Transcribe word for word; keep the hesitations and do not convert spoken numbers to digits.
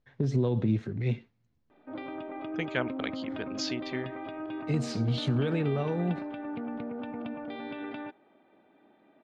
It's low B for me. I think I'm gonna keep it in C tier. It's just really low.